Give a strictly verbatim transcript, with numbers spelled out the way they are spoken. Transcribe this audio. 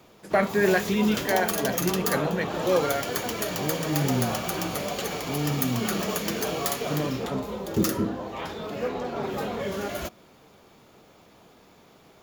Parte de la clínica, la clínica no me cobra un, un, un, un